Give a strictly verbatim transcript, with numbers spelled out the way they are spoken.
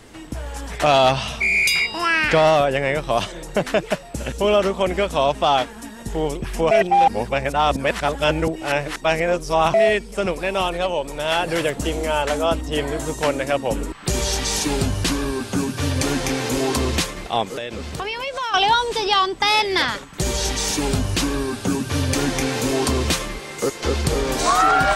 เอ่อก็ยังไงก็ขอ พวกเราทุกคนก็ขอฝากฟูฟูเล่นผมไปกันอ้าเม็ดครับกันดูไปกันซอนี่สนุกแน่นอนครับผมนะฮะดูจากทีมงานแล้วก็ทีมทุกคนนะครับผมออมเต้นเขายังไม่บอกเลยว่ามันจะยอมเต้นน่ะ